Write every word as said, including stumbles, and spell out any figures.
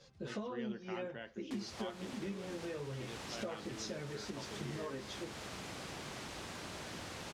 The following year, the Eastern Union Railway started services to Norwich.